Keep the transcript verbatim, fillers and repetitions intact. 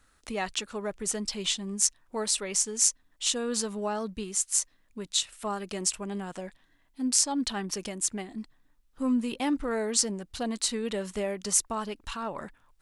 theatrical representations, horse races, shows of wild beasts, which fought against one another, and sometimes against men, whom the emperors in the plenitude of their despotic power